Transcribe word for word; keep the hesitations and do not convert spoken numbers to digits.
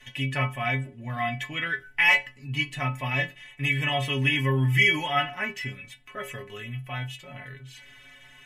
Geek Top five. We're on Twitter at Geek Top five, and you can also leave a review on iTunes, preferably five stars.